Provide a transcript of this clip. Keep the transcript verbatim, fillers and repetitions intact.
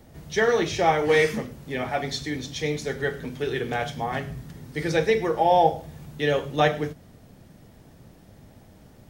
generally shy away from, you know, having students change their grip completely to match mine, because I think we're all, you know, like with